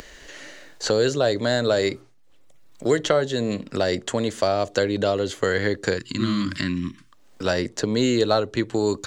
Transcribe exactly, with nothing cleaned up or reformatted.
So it's like, man, like, we're charging like twenty-five dollars, thirty dollars for a haircut, you know? Mm. And, like, to me, a lot of people